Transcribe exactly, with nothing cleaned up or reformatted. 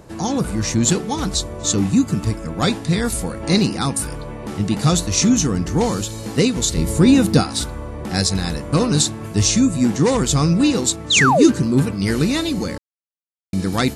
all of your shoes at once so you can pick the right pair for any outfit. And because the shoes are in drawers, they will stay free of dust. As an added bonus, the Shoe View drawer is on wheels so you can move it nearly anywhere. The right